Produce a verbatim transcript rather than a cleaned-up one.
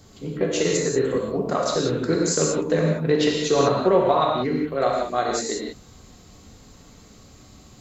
fiindcă ce este de făcut, astfel încât să putem recepționa, probabil, fără a fi mare expedient.